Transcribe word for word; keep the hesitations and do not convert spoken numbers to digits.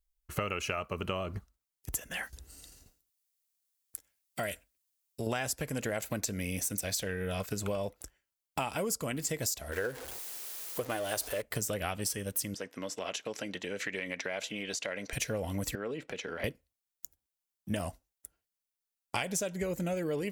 Photoshop of a dog. It's in there. All right. Last pick in the draft went to me since I started it off as well. Uh, I was going to take a starter with my last pick because, like, obviously that seems like the most logical thing to do. If you're doing a draft, you need a starting pitcher along with your relief pitcher, right? No. I decided to go with another reliever